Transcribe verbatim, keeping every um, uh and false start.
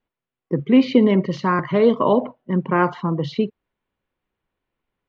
De plysje nimt de saak heech op en praat fan besykting.